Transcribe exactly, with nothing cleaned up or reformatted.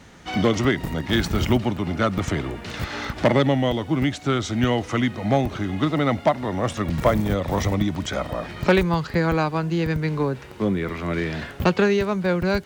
Doncs bé, aquesta és l'oportunitat de fer-ho. Parlem amb l'economista senyor Felip Monge, concretament en parla la nostra companya Rosa Maria Puigserra. Felip Monge, hola, bon dia i benvingut. Bon dia, Rosa Maria. L'altre dia vam veure